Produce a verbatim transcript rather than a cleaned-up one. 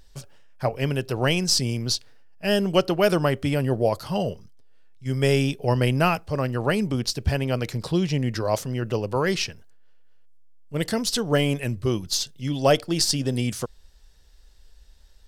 how imminent the rain seems, and what the weather might be on your walk home. You may or may not put on your rain boots depending on the conclusion you draw from your deliberation. When it comes to rain and boots, you likely see the need for